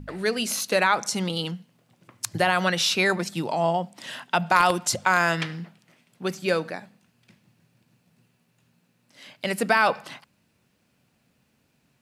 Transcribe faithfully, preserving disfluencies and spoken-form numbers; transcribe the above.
really stood out to me that I want to share with you all about um, with yoga. And it's about